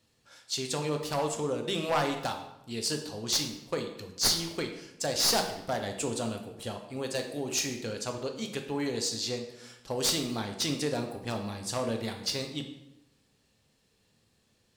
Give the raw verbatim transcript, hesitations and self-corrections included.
其中又挑出了另外一档，也是投信会有机会在下个礼拜来做账的股票，因为在过去的差不多一个多月的时间，投信买进这档股票买超了两千一